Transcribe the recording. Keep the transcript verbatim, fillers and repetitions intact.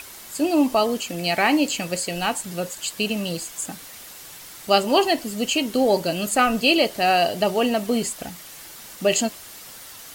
Сына мы получим не ранее, чем восемнадцать - двадцать четыре месяца. Возможно, это звучит долго, но на самом деле это довольно быстро. Большинство